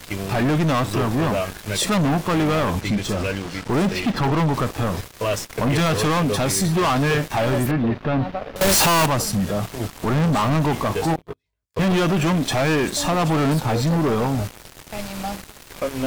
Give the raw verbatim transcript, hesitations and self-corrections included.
달력이 나왔더라고요. 시간 너무 빨리 가요, 진짜. 올해는 특히 더 그런 것 같아요. 언제나처럼 잘 쓰지도 않을 다이어리를 일단 사와봤습니다. 올해는 망한 것 같고, 내년이라도 좀 잘 살아보려는 다짐으로요.